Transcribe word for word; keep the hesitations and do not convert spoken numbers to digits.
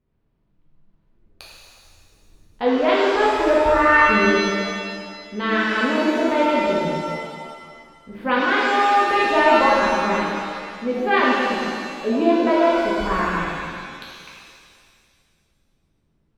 Ayan kɛseɛ paa ni na ano nso bɛyɛ den. Mframa no bɛgyae bɔ kakra. Ne saa nti, ewiem bɛyɛ so paa.